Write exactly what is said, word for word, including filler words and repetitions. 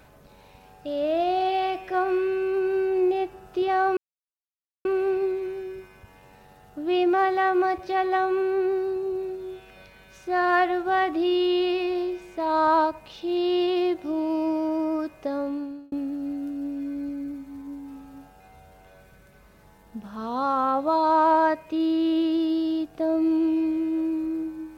एकं नित्यं विमलमचलं सर्वधी साक्षीभूतम् भावातीतं